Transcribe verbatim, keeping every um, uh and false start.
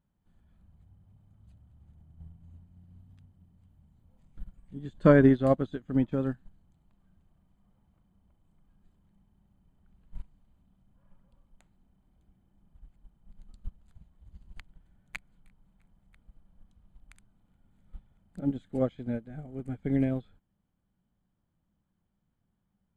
You just tie these opposite from each other. I'm just squashing that down with my fingernails.